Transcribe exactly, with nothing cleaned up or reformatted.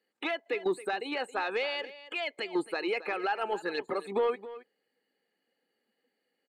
¿Qué te gustaría saber? ¿Qué te gustaría que habláramos en el próximo video?